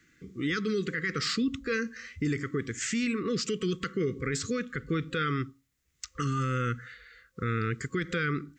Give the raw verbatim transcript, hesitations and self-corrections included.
Я думал, это какая-то шутка или какой-то фильм. Ну, что-то вот такое происходит, какой-то... Э, э, какой-то